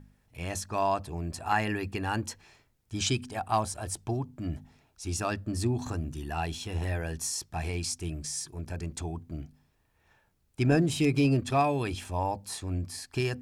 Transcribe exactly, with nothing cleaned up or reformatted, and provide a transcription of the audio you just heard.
Esgord und Aelric genannt, die schickt er aus als Boten. Sie sollten suchen, die Leiche Haralds bei Hastings unter den Toten. Die Mönche gingen traurig fort und kehrten